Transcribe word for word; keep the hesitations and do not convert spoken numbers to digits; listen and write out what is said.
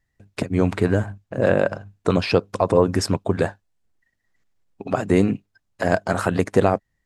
كام يوم كده آه تنشط عضلات جسمك كلها. وبعدين آه انا خليك تلعب